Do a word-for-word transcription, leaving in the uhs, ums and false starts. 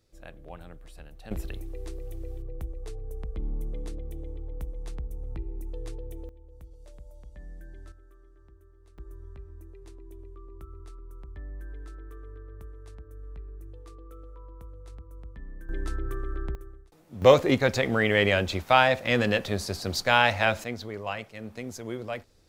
It's at one hundred percent intensity. Both Ecotech Marine Radion G five and the Neptune System Sky have things we like and things that we would like